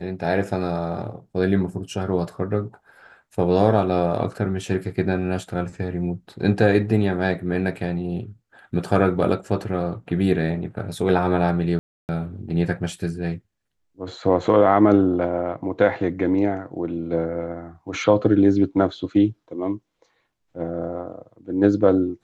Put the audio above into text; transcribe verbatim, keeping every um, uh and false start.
يعني انت عارف انا فاضلي المفروض شهر وهتخرج، فبدور على اكتر من شركة كده ان انا اشتغل فيها ريموت. انت ايه الدنيا معاك بما انك يعني متخرج بقالك فترة كبيرة؟ يعني فسوق العمل عامل ايه؟ دنيتك ماشية ازاي؟ بص، هو سوق العمل آه، متاح للجميع وال- آه، والشاطر اللي يثبت نفسه فيه. تمام. آه، بالنسبة